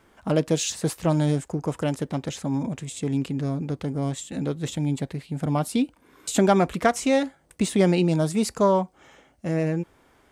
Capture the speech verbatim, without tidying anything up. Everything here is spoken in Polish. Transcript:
ale też ze strony W Kółko Wkręcę, tam też są oczywiście linki do, do tego, do, do ściągnięcia tych informacji. Ściągamy aplikację, wpisujemy imię, nazwisko,